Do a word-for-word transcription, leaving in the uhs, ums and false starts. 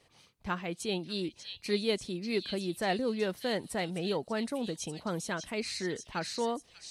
他还建议职业体育可以在六月份在没有观众的情况下开始。他说，